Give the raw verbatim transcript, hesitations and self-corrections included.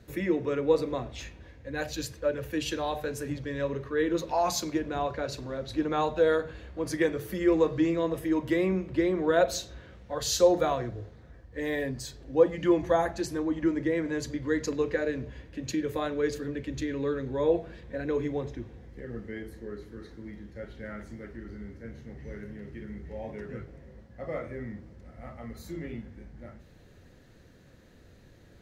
field, but it wasn't much. And that's just an efficient offense that he's been able to create. It was awesome getting Malachi some reps, get him out there. Once again, the feel of being on the field, game game reps are so valuable. And what you do in practice and then what you do in the game, and then it's going to be great to look at it and continue to find ways for him to continue to learn and grow. And I know he wants to. Cameron Bates scored his first collegiate touchdown. It seemed like it was an intentional play to, you know, get him the ball there. But how about him? I'm assuming that not